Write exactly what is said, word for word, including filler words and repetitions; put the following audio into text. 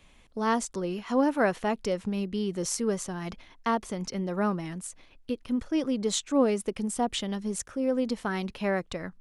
Lastly, however effective may be the suicide absent in the romance, it completely destroys the conception of his clearly defined character.